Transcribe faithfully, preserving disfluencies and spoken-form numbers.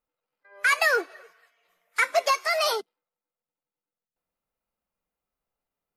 Aduh, aku jatuh nih.